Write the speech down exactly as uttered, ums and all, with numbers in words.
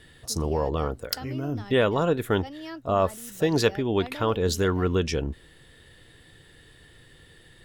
in the world, aren't there? Amen. Yeah, a lot of different uh, things that people would count as their religion.